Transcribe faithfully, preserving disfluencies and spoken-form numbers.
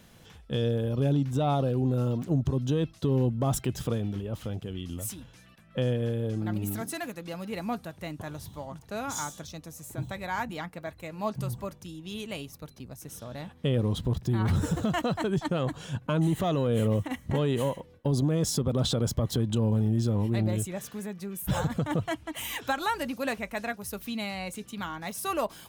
eh, realizzare una, un progetto basket friendly a Francavilla. Sì. Eh, Un'amministrazione che dobbiamo dire molto attenta allo sport a trecentosessanta gradi, anche perché molto sportivi. Lei è sportivo, assessore? Ero sportivo, ah. diciamo, anni fa lo ero, poi ho, ho smesso per lasciare spazio ai giovani, diciamo, quindi... Eh beh sì, la scusa è giusta. Parlando di quello che accadrà questo fine settimana, è solo